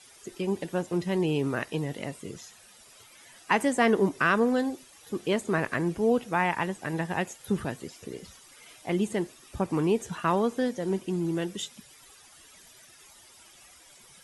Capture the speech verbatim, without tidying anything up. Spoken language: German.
irgendetwas unternehmen, erinnert er sich. Als er seine Umarmungen zum ersten Mal anbot, war er alles andere als zuversichtlich. Er ließ sein Portemonnaie zu Hause, damit ihn niemand bestieg.